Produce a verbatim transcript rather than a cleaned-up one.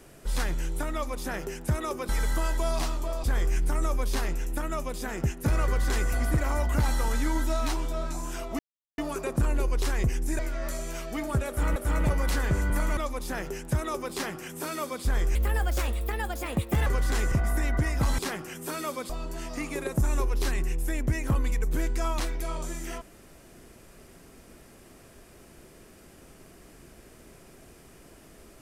Chain, turn over chain, turn over, get the fumble. Chain, turn over chain, turn over chain, turn over chain. You see the whole crowd don't use her. We want the turn over chain. See that? We want that turn, turn over chain, turn over chain, turn over chain, turn over chain, turn over chain, turn over chain, turn over chain. You see big homie chain, turn over, he get a turn over chain. See big homie get the pick off.